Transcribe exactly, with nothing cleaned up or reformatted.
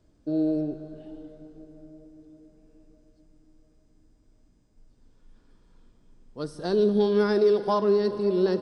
واسألهم عن القرية التي